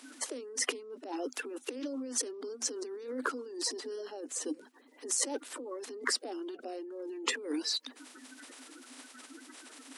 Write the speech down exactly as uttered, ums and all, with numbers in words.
Things came about through a fatal resemblance of the River Calusa to the Hudson, as set forth and expounded by a northern tourist.